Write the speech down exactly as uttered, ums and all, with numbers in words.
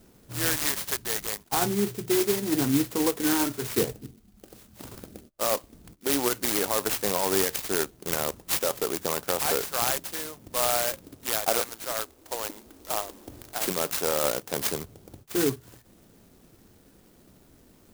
You're used to digging. I'm used to digging, and I'm used to looking around for shit. Uh, we would be harvesting all the extra, you know, stuff that we come across. I tried to, but, yeah, diamonds are pulling um, too much uh, attention. True.